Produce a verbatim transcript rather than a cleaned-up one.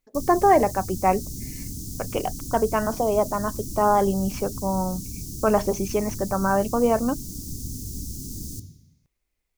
no tanto de la capital, porque la capital no se veía tan afectada al inicio con, con las decisiones que tomaba el gobierno,